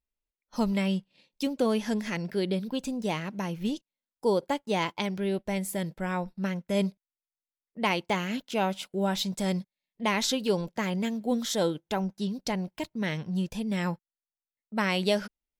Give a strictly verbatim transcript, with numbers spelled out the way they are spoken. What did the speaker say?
Hôm nay, chúng tôi hân hạnh gửi đến quý thính giả bài viết của tác giả Andrew Benson Brown mang tên Đại tá George Washington đã sử dụng tài năng quân sự trong chiến tranh cách mạng như thế nào. Bài do